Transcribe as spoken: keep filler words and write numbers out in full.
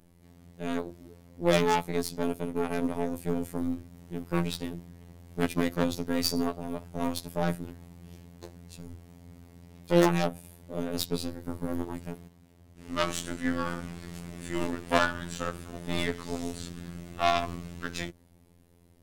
uh, weighing off against the benefit of not having to haul the fuel from you know, Kyrgyzstan, which may close the base and not allow, allow us to fly from there. So, so we don't have uh, a specific requirement like that. Most of your fuel requirements are for vehicles, um, particularly